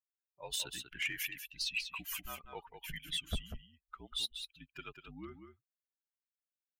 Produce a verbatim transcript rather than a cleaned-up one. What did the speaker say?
Außerdem beschäftigte sich Kupfner auch mit Philosophie, Kunst, Literatur